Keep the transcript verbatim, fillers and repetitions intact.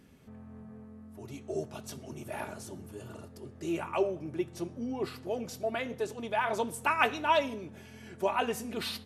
Wo die Oper zum Universum wird und der Augenblick zum Ursprungsmoment des Universums, da hinein, wo alles in Gestalt